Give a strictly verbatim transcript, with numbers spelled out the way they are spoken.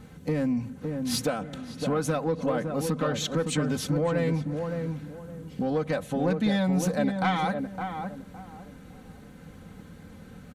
in step. So what does that look like? Let's look at our scripture this morning. We'll look at Philippians and Acts.